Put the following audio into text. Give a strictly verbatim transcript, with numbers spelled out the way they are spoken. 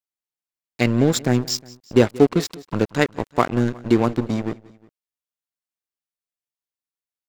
And most times, they are focused on the type of partner they want to be with.